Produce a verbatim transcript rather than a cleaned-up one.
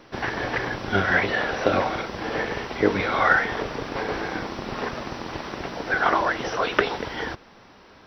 Alright, so here we are. They're not already sleeping.